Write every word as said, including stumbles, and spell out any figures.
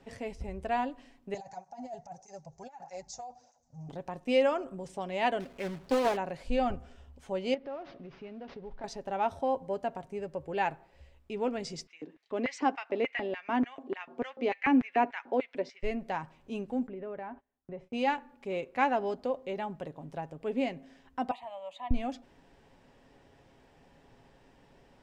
eje central de la campaña del Partido Popular. De hecho, repartieron, buzonearon en toda la región folletos diciendo: si buscas ese trabajo, vota Partido Popular. Y vuelvo a insistir, con esa papeleta en la mano, la propia candidata, hoy presidenta incumplidora, decía que cada voto era un precontrato. Pues bien, han pasado dos años.